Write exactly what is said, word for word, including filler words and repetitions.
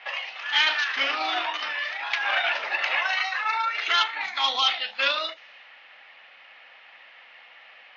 That's cool. Captains know what to do.